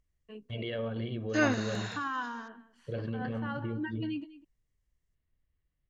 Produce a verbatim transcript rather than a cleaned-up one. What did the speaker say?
India वाले ही बॉलीवुड वाले, हाँ, रजनीकांत साउथ की भी।